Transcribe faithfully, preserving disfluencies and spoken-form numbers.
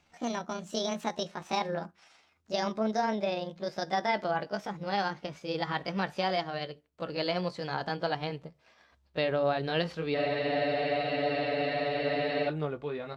que no consiguen satisfacerlo. Llega un punto donde incluso trata de probar cosas nuevas, que si las artes marciales, a ver por qué les emocionaba tanto a la gente. Pero a él no le servía. Él no le podía nada.